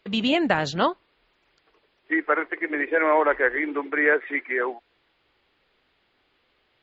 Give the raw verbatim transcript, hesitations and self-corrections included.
viviendas, ¿no? Sí, parece que me dijeron ahora que aquí en Dumbría sí que